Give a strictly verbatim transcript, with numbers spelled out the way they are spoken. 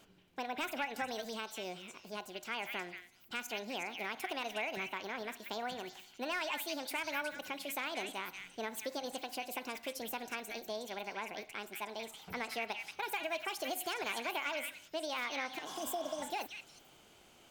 When, when Pastor Horton told me that he had to he had to retire from pastoring here, you know, I took him at his word, and I thought, you know, he must be failing. And, and then now I, I see him traveling all over the countryside and, uh, you know, speaking at these different churches, sometimes preaching seven times in eight days or whatever it was, or eight times in seven days. I'm not sure, but then I'm starting to really question his stamina and whether I was really, uh, you know, considered to be as good.